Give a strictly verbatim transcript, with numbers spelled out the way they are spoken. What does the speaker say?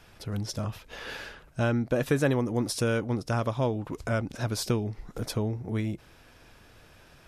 and stuff. Um, but if there's anyone that wants to wants to have a hold, um, have a stall at all, we